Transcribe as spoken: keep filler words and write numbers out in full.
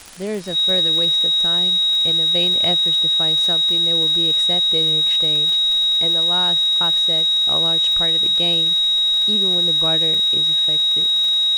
There is a further waste of time and a vain effort to find something that will be accepted in exchange, and the loss offsets a large part of the gain, even when the barter is effected.